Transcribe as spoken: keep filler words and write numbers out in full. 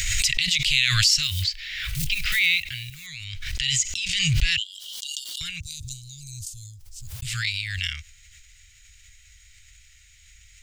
To educate ourselves, we can create a normal that is even better than the one we have been longing for for over a year now.